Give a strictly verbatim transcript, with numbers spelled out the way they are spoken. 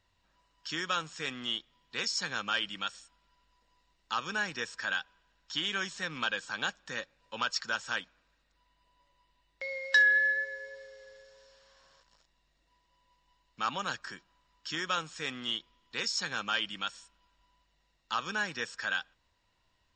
きゅうばん線に列車が参ります。危ないですから黄色い線まで下がってお待ちください。まもなくきゅうばん線に列車が参ります。危ないですから